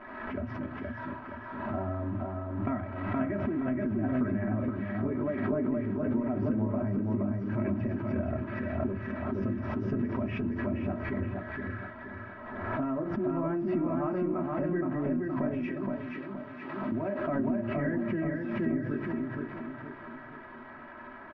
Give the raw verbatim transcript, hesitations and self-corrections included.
Um, um, all right. I guess we I guess that for now. Like like like like like we'll have some more behind the scenes content uh, with some specific questions. Questions up here. Uh, let's move uh, on to Autumn Evergreen question. What are what characters?